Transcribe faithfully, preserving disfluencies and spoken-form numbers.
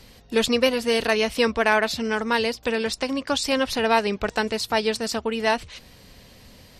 Los niveles de radiación por ahora son normales, pero los técnicos sí han observado importantes fallos de seguridad